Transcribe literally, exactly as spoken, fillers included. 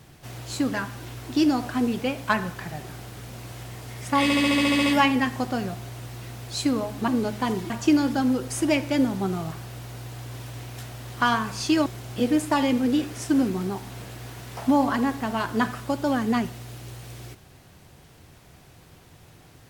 主が義の神であるからだ。幸いなことよ。主を万の民待ち望むすべての者は。ああ、シオンエルサレムに住む者、もうあなたは泣くことはない。